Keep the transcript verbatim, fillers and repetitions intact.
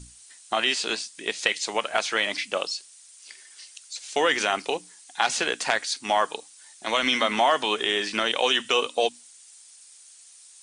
Now these are the effects of what Acid Rain actually does. So for example, acid attacks marble. And what I mean by marble is, you know, all your build all